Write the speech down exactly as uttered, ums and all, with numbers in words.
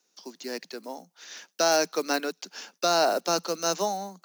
trouve directement. Pas comme un autre, pas, pas comme avant, hein.